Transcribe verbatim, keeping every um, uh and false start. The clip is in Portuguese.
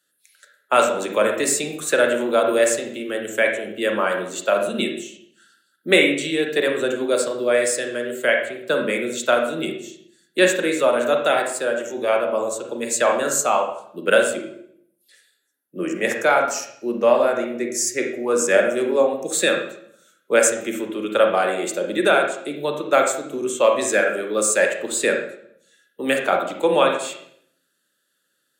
Às onze e quarenta e cinco será divulgado o S and P Manufacturing P M I nos Estados Unidos. Meio-dia teremos a divulgação do I S M Manufacturing também nos Estados Unidos. E às três horas da tarde será divulgada a balança comercial mensal no Brasil. Nos mercados, o dólar index recua zero vírgula um por cento. O S and P futuro trabalha em estabilidade, enquanto o DAX futuro sobe zero vírgula sete por cento. No mercado de commodities,